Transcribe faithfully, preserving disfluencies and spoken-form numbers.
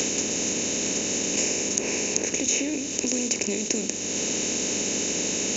включи лунтик на ютубе